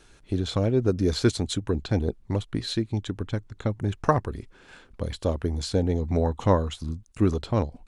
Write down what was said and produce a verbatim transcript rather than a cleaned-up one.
He decided that the assistant superintendent must be seeking to protect the company's property by stopping the sending of more cars through the tunnel.